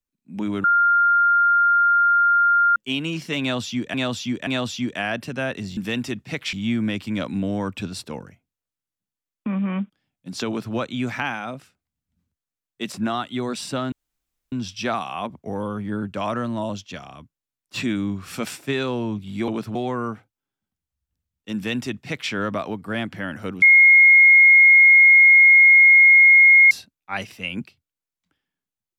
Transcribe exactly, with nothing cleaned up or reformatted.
we would. Anything else you else you else you add to that is invented picture, you making up more to the story. Mm-hmm. And so with what you have, it's not your son's job or your daughter-in-law's job to fulfill your with your invented picture about what grandparenthood was. I think